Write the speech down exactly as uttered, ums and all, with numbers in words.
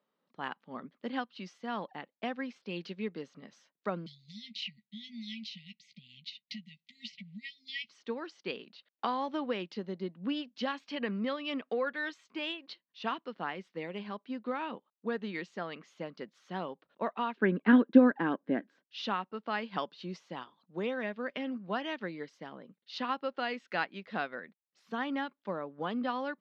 platform that helps you sell at every stage of your business, from the launch your online shop stage to the first real-life store stage, all the way to the did we just hit a million orders stage. Shopify's there to help you grow. Whether you're selling scented soap or offering outdoor outfits, Shopify helps you sell. Wherever and whatever you're selling, Shopify's got you covered. Sign up for a one dollar